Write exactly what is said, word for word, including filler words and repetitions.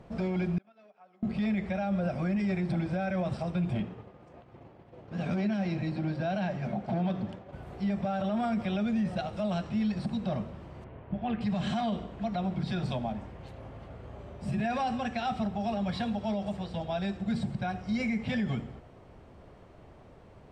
dawladnimada waxa lagu keeni karaa madaxweynaha iyo ra'iisul wasaare waad khaldantiin madaxweynaha iyo ra'iisul wasaaraha iyo xukuumaddu iyo baarlamaanka labadiisa aqal hadii la isku daro boqolkiiba hal ma dhamo bulshada Soomaaliyeed sideebaad marka afar boqol ama shan boqol oo qof oo Soomaaliyeed uga sugtaan iyaga kaligood